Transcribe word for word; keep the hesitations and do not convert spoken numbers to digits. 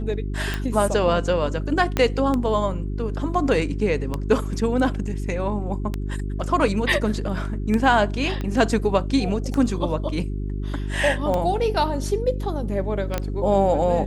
맞아 맞아 맞아. 끝날 때 또 한 번 또 한 번 더 얘기해야 돼. 막 또 좋은 하루 되세요. 뭐 서로 이모티콘 주, 인사하기, 인사 주고받기, 이모티콘 주고받기. 어, 한 어. 꼬리가 한 십 미터는 돼버려가지고 어, 어.